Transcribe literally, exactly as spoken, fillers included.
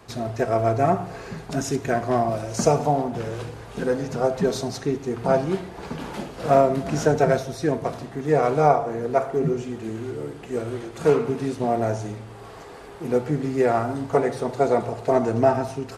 Un Theravada, ainsi qu'un grand euh, savant de, de la littérature sanskrite et pali, euh, qui s'intéresse aussi en particulier à l'art et à l'archéologie du, qui a trait au bouddhisme en Asie. Il a publié un, une collection très importante de Mahasutras